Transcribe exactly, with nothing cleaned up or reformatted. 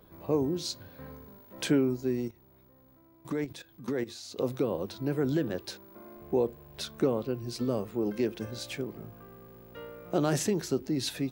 Hose to the great grace of God. Never limit what God and his love will give to his children. And I think that these features